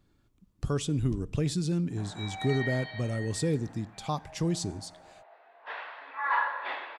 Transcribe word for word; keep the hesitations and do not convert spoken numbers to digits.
person who replaces him is, is good or bad, but I will say that the top choices